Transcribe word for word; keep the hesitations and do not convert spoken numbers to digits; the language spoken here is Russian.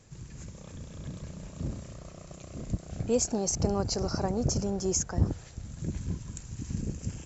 песня из кино телохранитель индийское